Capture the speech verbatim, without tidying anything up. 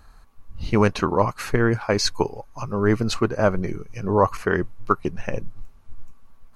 He went to Rock Ferry High School on Ravenswood Avenue in Rock Ferry, Birkenhead.